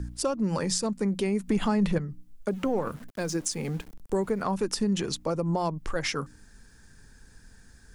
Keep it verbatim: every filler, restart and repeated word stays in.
Suddenly something gave behind him, a door, as it seemed, broken off its hinges by the mob pressure.